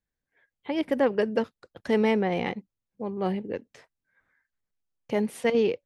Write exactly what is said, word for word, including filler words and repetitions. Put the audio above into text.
حاجة كده بجد، ق- قمامة يعني. والله بجد كان سيء.